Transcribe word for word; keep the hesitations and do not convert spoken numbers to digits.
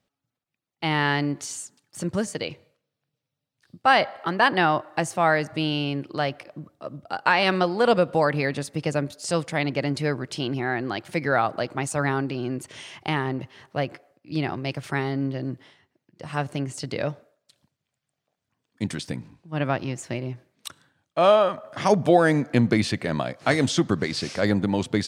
and simplicity. But on that note, as far as being like, I am a little bit bored here just because I'm still trying to get into a routine here and like figure out like my surroundings and like, you know, make a friend and have things to do. Interesting. What about you, sweetie? Uh, how boring and basic am I? I am super basic. I am the most basic